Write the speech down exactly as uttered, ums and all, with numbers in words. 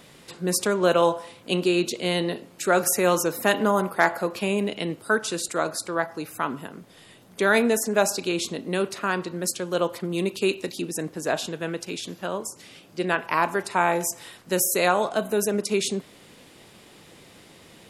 Mister Little engage in drug sales of fentanyl and crack cocaine and purchase drugs directly from him. During this investigation, at no time did Mister Little communicate that he was in possession of imitation pills. He did not advertise the sale of those imitation pills.